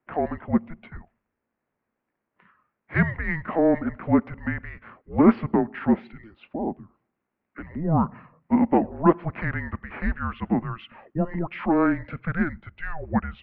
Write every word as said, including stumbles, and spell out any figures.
calm and collected too. Him being calm and collected may be less about trust in his father, and more about replicating the behaviors of others, or more trying to fit in to do what is